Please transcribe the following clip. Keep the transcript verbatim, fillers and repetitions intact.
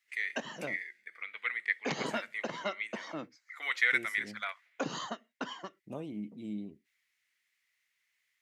que, que de pronto permitía que uno pasara tiempo en familia. ¿No? Es como chévere sí, también sí. ese lado. No, y, y,